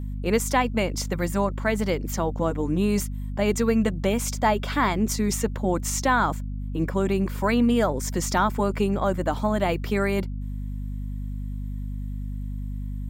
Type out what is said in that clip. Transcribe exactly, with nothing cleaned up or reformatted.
In a statement, the resort president told Global News they are doing the best they can to support staff, including free meals for staff working over the holiday period